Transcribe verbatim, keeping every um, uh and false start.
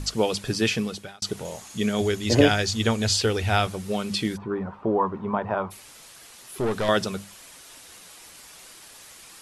basketball is positionless basketball, you know, where these mm-hmm. guys, you don't necessarily have a one, two, three, and a four, but you might have four guards on the